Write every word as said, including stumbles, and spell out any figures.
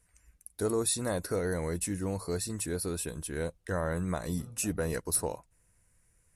德罗西奈特认为剧中核心角色的选角让人满意，剧本也不错。